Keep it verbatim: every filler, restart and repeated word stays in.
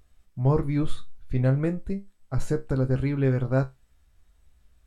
Morbius finalmente acepta la terrible verdad.